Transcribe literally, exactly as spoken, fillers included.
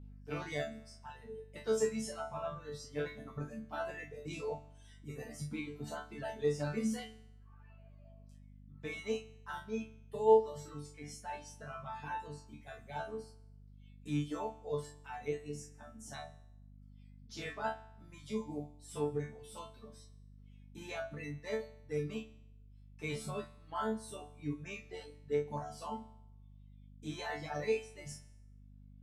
Gloria a Dios. Aleluya. Entonces dice la palabra del Señor en el nombre del Padre, del Hijo y del Espíritu Santo. Y la iglesia dice: venid a mí todos los que estáis trabajados y cargados, y yo os haré descansar. Llevad mi yugo sobre vosotros y aprended de mí, que soy manso y humilde de corazón, y hallaréis descanso